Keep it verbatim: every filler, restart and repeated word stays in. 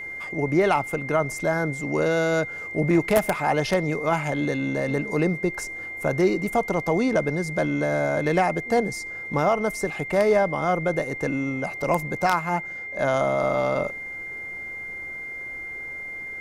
وبيلعب في الجراند سلامز وبيكافح علشان يؤهل للأولمبيكس، فدي دي فترة طويلة بالنسبة للاعب التنس. ميار نفس الحكاية، ميار بدأت الاحتراف بتاعها